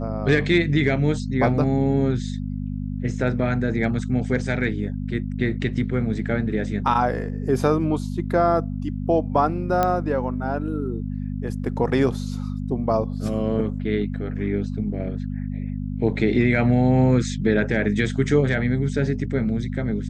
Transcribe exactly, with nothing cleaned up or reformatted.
O sea que, digamos, banda. digamos, estas bandas, digamos, como Fuerza Regida, ¿qué, qué, qué tipo de música vendría siendo? Ah, eh, esa es música tipo banda, diagonal, este, corridos tumbados. Ok, corridos tumbados. Ok, y digamos, espérate, a ver, yo escucho, o sea, a mí me gusta ese tipo de música, me gusta